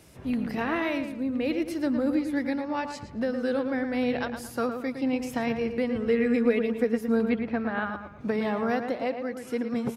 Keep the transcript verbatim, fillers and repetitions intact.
You guys, we made it to the movies. We're gonna watch The Little Mermaid. I'm so freaking excited. Been literally waiting for this movie to come out. But yeah, we're at the Edward Cinemas.